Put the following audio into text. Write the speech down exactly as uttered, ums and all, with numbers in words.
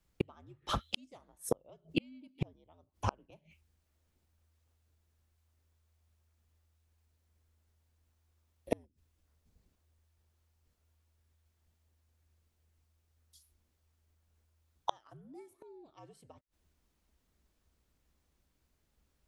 많이 바뀌지 않았어요? 일, 이 편이랑 다르게? 네. 아, 안내상 아저씨 맞